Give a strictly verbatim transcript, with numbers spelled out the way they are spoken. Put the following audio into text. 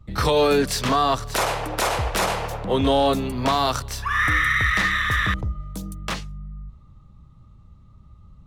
Colt macht und Norden macht.